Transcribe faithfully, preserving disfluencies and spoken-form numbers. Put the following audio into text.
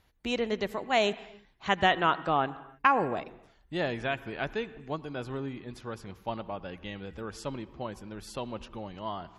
be it in a different way, had that not gone our way. Yeah, exactly. I think one thing that's really interesting and fun about that game is that there were so many points and there was so much going on.